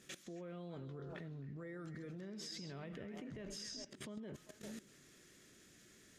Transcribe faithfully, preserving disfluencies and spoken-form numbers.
foil and, and rare goodness. You know, I, I think that's fun that